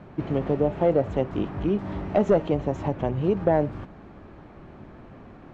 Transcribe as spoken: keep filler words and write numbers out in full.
együttműködve fejlesztették ki ezerkilencszázhetvenhétben